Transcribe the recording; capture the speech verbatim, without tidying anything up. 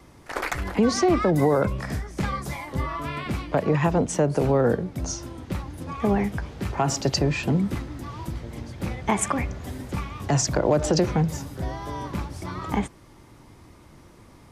You say the work, but you haven't said the words. The work. Prostitution. Escort. Escort. What's the difference?